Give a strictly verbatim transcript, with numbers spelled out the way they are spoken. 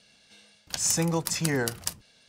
A single tear